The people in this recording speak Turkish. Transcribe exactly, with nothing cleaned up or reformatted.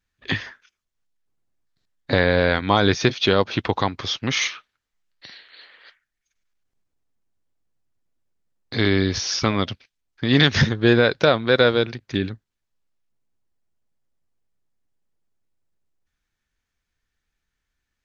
Ee, maalesef cevap hipokampusmuş. Ee, sanırım. Yine mi? Bela- tamam, beraberlik diyelim.